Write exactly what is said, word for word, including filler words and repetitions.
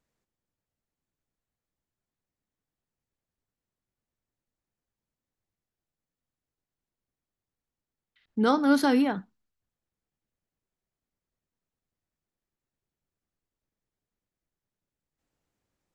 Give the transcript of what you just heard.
No, no lo sabía.